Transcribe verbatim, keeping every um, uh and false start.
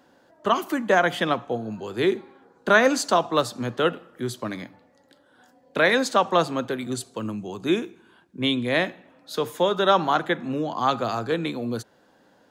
Profit டைரக்ஷனில் போகும்போது trial stop loss method use பண்ணுங்கள். Trial stop loss method use பண்ணும்போது நீங்கள் ஸோ ஃபர்தராக மார்க்கெட் மூவ் ஆக ஆக நீங்கள் உங்கள்